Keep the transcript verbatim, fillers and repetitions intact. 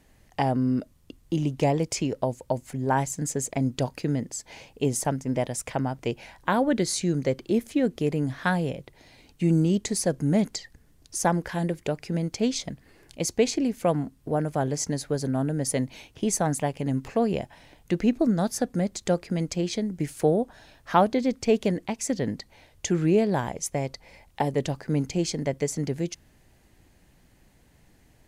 um, illegality of, of licenses and documents is something that has come up there. I would assume that if you're getting hired, you need to submit some kind of documentation, especially from one of our listeners who was anonymous, and he sounds like an employer. Do people not submit documentation before? How did it take an accident to realize that uh, the documentation that this individual